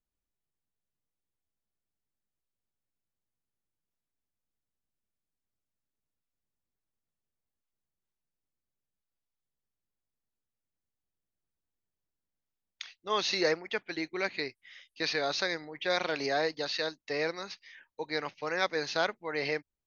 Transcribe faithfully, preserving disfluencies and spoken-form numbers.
No, sí, hay muchas películas que, que se basan en muchas realidades, ya sea alternas o que nos ponen a pensar, por ejemplo.